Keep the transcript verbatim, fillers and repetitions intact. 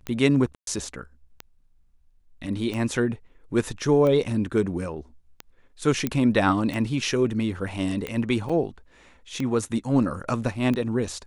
Begin with the sister." And he answered, "With joy and good will." So she came down, and he showed me her hand, and behold, she was the owner of the hand and wrist.